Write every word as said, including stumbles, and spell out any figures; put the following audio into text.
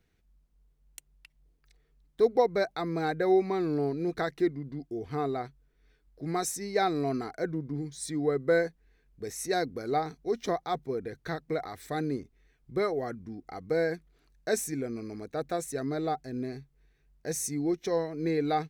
Togbɔ be ame aɖewo melɔ̃ nukakɛɖuɖu o hã la, Kumasi ya lɔ̃na eɖuɖu si wɔe be gbe sia gbe la wotsɔ apel ɖeka kple afã nɛ be wòaɖu abe esi le nɔnɔmetata sia me la ene. Esi wotsɔ nɛ la,